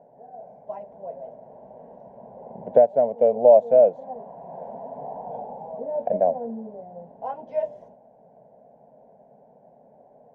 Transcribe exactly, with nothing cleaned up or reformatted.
by appointment. But that's not what the law says. I know. I'm just